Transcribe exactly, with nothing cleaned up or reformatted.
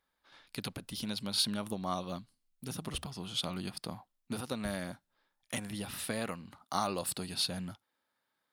και το πετύχαινες μέσα σε μια εβδομάδα, δεν θα προσπαθούσες άλλο γι' αυτό. Δεν θα ήταν ενδιαφέρον άλλο αυτό για σένα.